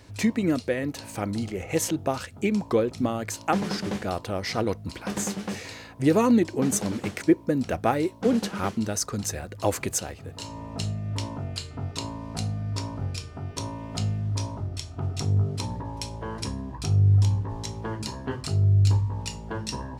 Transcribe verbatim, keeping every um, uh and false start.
Tübinger Band Familie Hesselbach im Goldmarks am Stuttgarter Charlottenplatz. Wir waren mit unserem Equipment dabei und haben das Konzert aufgezeichnet.